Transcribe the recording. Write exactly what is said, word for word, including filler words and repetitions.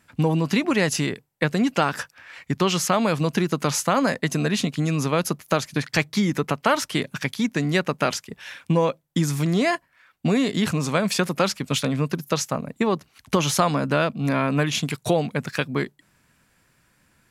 Но внутри Бурятии это не так. И то же самое внутри Татарстана эти наличники не называются татарские. То есть какие-то татарские, а какие-то не татарские. Но извне мы их называем все татарские, потому что они внутри Татарстана. И вот то же самое, да, наличники ком, это как бы